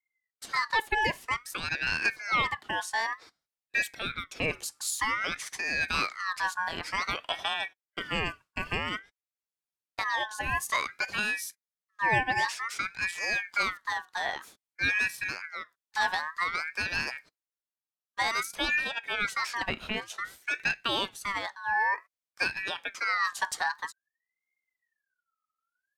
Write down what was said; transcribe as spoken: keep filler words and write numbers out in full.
I think the flip side of it, if you're the person whose partner talks so much to you that you just naturally, uh-huh, uh-huh, uh-huh, and you're exhausted because your relationship is you give, give, give, you're missing it, you're giving, giving, giving, then it's time to have a conversation about how to flip it back so that you're getting the opportunity to talk as